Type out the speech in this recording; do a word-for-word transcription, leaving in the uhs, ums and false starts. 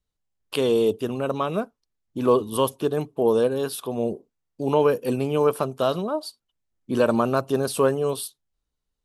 que tiene una hermana y los dos tienen poderes como uno ve, el niño ve fantasmas y la hermana tiene sueños